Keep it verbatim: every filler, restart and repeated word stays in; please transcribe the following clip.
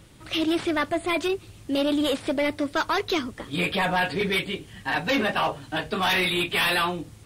खैरियत से वापस आ जाए, मेरे लिए इससे बड़ा तोहफा और क्या होगा। ये क्या बात हुई बेटी, अब भी बताओ तुम्हारे लिए क्या लाऊं।